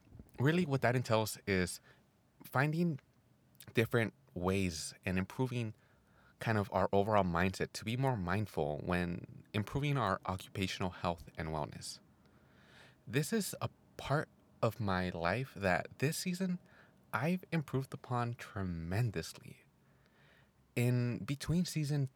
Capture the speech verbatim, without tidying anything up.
really what that entails is finding different ways and improving kind of our overall mindset to be more mindful when improving our occupational health and wellness. This is a part of my life that this season I've improved upon tremendously. In between season